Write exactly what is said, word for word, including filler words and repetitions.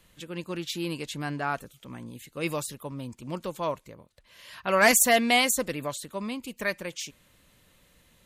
con i cuoricini che ci mandate, tutto magnifico, e i vostri commenti molto forti a volte. Allora, sms per i vostri commenti tre tre cinque